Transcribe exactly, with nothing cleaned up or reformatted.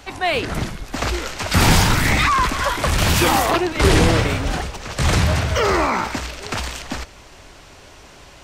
Me! What are they doing?